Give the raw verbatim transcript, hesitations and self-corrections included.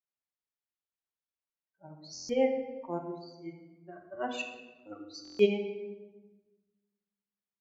Карусель, карусель на нашей карусели.